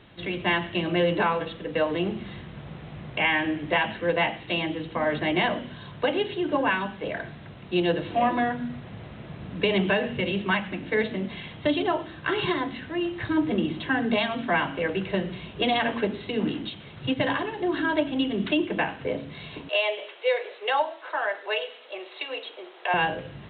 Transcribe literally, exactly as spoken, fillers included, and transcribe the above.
Street's asking a million dollars for the building, and that's where that stands as far as I know. But if you go out there, you know, the former, been in both cities, Mike McPherson, says, you know, I had three companies turned down for out there because inadequate sewage. He said, I don't know how they can even think about this. And there is no current waste and sewage uh,